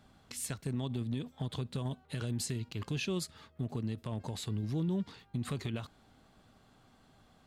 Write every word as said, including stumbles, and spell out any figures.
certainement devenu entre-temps R M C quelque chose. On ne connaît pas encore son nouveau nom. Une fois que l'arc